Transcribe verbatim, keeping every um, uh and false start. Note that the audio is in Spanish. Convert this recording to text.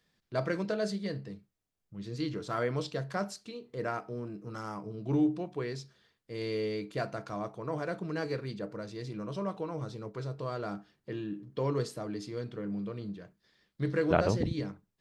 La pregunta es la siguiente, muy sencillo. Sabemos que Akatsuki era un, una- un grupo, pues, eh, que atacaba a Konoha. Era como una guerrilla, por así decirlo. No solo a Konoha, sino pues a toda la, el, todo lo establecido dentro del mundo ninja. Mi pregunta Claro. sería...